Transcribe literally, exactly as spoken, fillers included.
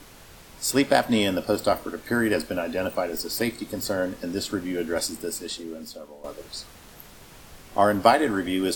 Sleep apnea in the postoperative period has been identified as a safety concern, and this review addresses this issue and several others. Our invited review is